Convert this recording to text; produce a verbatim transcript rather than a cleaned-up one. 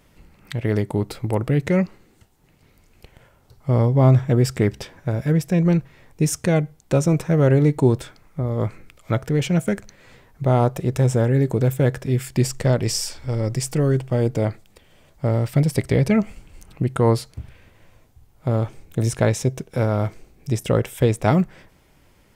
really good board breaker. Uh, one heavy script uh, heavy statement. This card doesn't have a really good uh, activation effect, but it has a really good effect if this card is uh, destroyed by the uh, Fantastic Theater, because uh, if this card is set, uh, destroyed face down,